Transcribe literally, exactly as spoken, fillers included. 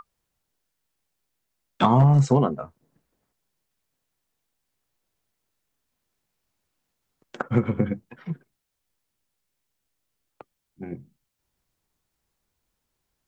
ああ、そうなんだ。うん。